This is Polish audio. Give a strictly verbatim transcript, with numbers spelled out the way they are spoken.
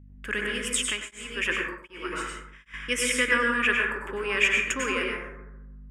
który nie jest szczęśliwy, że go kupiłaś. Jest świadomy, że go kupujesz i czuje,